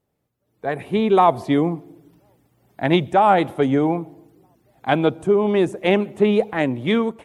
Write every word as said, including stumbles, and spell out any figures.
that He loves you and He died for you, and the tomb is empty and you